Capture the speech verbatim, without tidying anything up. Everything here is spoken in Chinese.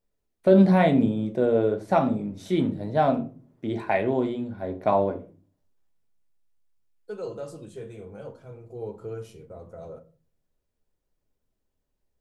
芬太尼的上瘾性很像比海洛因还高诶。这个我倒是不确定，我没有看过科学报告了。